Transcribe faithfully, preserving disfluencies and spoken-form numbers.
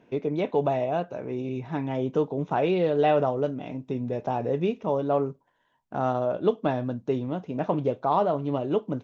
Hiểu cảm giác của bà á, tại vì hàng ngày tôi cũng phải leo đầu lên mạng tìm đề tài để viết thôi. Lâu ờ, lúc mà mình tìm á, thì nó không bao giờ có đâu, nhưng mà lúc mình